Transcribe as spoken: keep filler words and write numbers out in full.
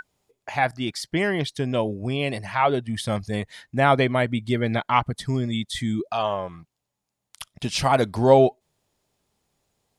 have the experience to know when and how to do something, now they might be given the opportunity to um to try to grow